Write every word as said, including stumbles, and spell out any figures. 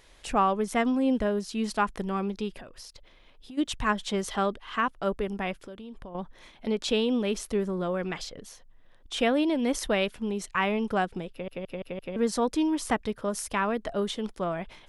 trawl resembling those used off the Normandy coast. Huge pouches held half open by a floating pole and a chain laced through the lower meshes. Trailing in this way from these iron glove makers, the resulting receptacles scoured the ocean floor